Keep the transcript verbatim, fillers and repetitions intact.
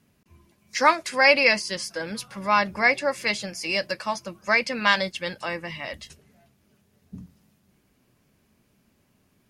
Trunked radio systems provide greater efficiency at the cost of greater management overhead.